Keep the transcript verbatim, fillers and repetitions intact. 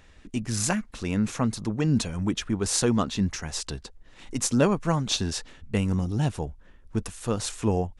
exactly in front of the window in which we were so much interested, its lower branches being on a level with the first floor